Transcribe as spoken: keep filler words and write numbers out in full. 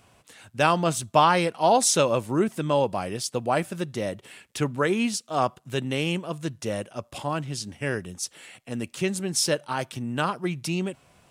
Thou must buy it also of Ruth the Moabitess, the wife of the dead, to raise up the name of the dead upon his inheritance. And the kinsman said, I cannot redeem it